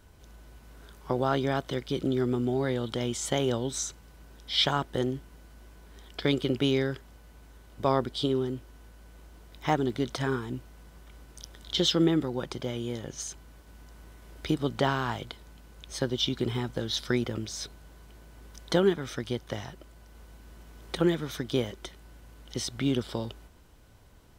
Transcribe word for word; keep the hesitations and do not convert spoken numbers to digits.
or while you're out there getting your Memorial Day sales, shopping, drinking beer, barbecuing, having a good time, just remember what today is. People died so that you can have those freedoms. Don't ever forget that. Don't ever forget. It's beautiful.